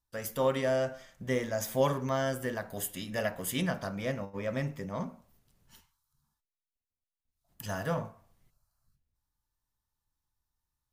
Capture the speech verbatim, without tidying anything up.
la historia, de las formas, de la costi- de la cocina también, obviamente, ¿no? Claro.